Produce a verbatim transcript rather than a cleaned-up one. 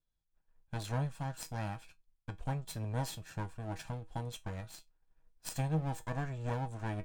As Rhinofax laughed and pointed to the medicine trophy which hung upon his breast, Standing Wolf uttered a yell of rage